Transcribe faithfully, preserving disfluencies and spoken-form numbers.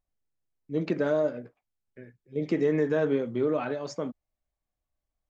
لينكد ده لينكد ان ده بي- بيقولوا عليه اصلا